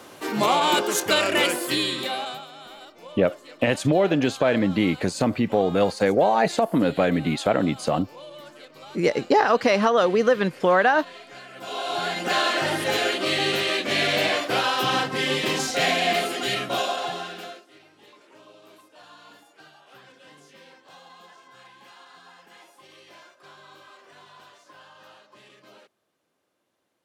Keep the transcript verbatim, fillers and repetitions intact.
Yep. And it's more than just vitamin D, because some people, they'll say, well, I supplement with vitamin D, so I don't need sun. Yeah. Yeah. Okay. Hello. We live in Florida.